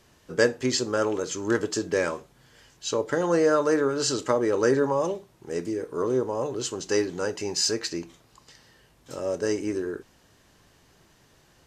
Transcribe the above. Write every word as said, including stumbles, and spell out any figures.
the bent piece of metal that's riveted down. So apparently uh, later, this is probably a later model, maybe an earlier model. This one's dated nineteen sixty. Uh, they either